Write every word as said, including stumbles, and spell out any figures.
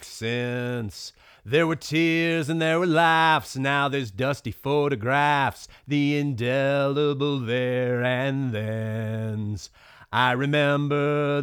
Since there were tears and there were laughs, now there's dusty photographs, the indelible there and thens. I remember